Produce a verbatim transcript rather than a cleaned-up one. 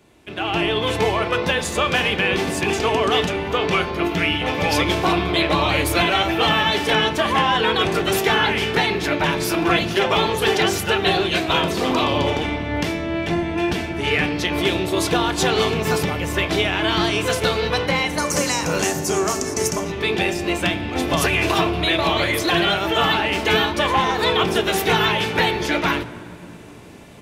And I lose more, but there's so many beds in store, I'll do the work of three or four. Singing pumpy boys, let her fly down to hell and up to the sky. Bend your backs and break your bones with just a million miles from home. The engine fumes will scorch your lungs, the smug is thick, your eyes are stung, but there's no will left to run. This pumping business ain't much fun. Singing pumpy boys, let her fly down to hell and up to the sky. Bend your back.